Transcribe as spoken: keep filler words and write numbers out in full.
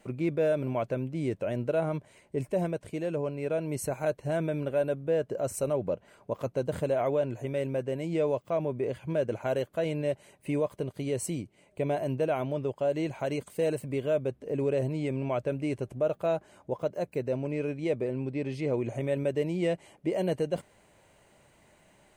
بورقيبة من معتمدية عين دراهم التهمت خلاله النيران مساحات هامة من غابات الصنوبر، وقد تدخل أعوان الحماية المدنية وقاموا بإخماد الحريقين في وقت قياسي. كما اندلع منذ قليل حريق ثالث بغابة الوراهنية من معتمدية طبرقة، وقد أكد منير الريابة المدير الجهوي للحماية المدنية بأن تدخل